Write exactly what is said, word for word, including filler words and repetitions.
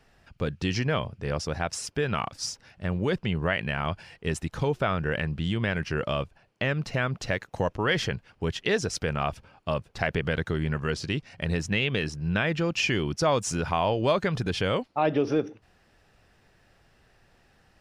But did you know they also have spin-offs? And with me right now is the co-founder and B U manager of M-Tam Tech Corporation, which is a spin-off of Taipei Medical University. And his name is Nigel Chu. Zhao Zihao, welcome to the show. Hi, Joseph.